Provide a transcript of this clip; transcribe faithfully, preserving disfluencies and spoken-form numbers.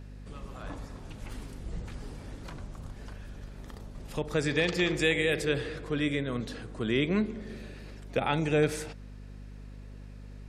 Frau Präsidentin, sehr geehrte Kolleginnen und Kollegen! Der Angriff